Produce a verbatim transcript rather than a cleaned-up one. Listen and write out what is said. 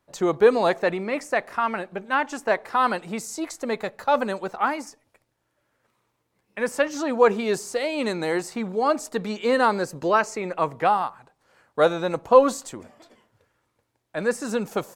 to Abimelech that he makes that comment, but not just that comment, he seeks to make a covenant with Isaac. And essentially what he is saying in there is he wants to be in on this blessing of God rather than opposed to it. And this is in fulfillment